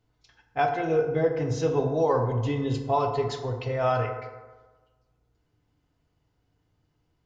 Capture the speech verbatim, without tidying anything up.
After the American Civil War, Virginia's politics were chaotic.